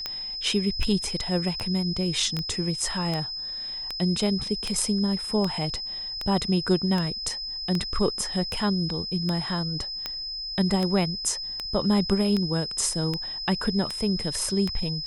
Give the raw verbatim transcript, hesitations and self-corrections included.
She repeated her recommendation to retire, and gently kissing my forehead, bade me good night, and put her candle in my hand. And I went, but my brain worked so I could not think of sleeping.